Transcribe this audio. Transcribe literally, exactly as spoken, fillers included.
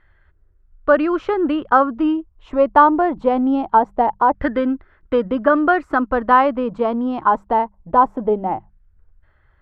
पर्युशण दी अवधि श्वेतांबर जैनियें आस्तै अट्ठ दिन ते दिगंबर संप्रदाय दे जैनियें आस्तै दस दिन ऐ।